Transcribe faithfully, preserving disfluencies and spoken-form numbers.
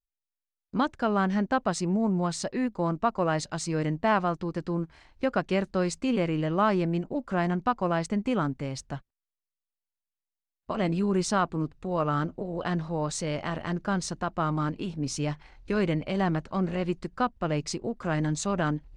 Matkallaan hän tapasi muun muassa Y K:n pakolaisasioiden päävaltuutetun, joka kertoi Stillerille laajemmin Ukrainan pakolaisten tilanteesta. Olen juuri saapunut Puolaan U N H C R N kanssa tapaamaan ihmisiä, joiden elämät on revitty kappaleiksi Ukrainan sodan